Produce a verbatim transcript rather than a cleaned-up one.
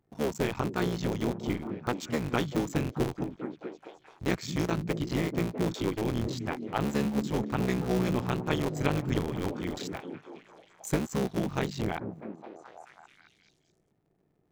法制反対維持を要求はちけん代表選候補。略集団的自衛権行使を容認した安全保障関連法への反対を貫くよう要求した。戦争法廃止が